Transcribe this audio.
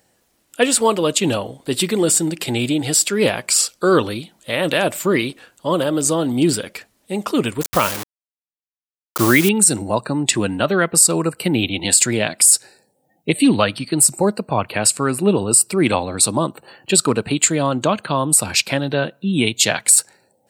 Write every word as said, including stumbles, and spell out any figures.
I just wanted to let you know that you can listen to Canadian History X early and ad-free on Amazon Music, included with Prime. Greetings and welcome to another episode of Canadian History X. If you like, you can support the podcast for as little as three dollars a month. Just go to patreon.com slash CanadaEHX.